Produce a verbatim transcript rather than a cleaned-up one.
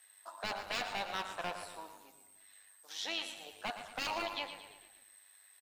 Когда же нас рассудит? В жизни, как в колоде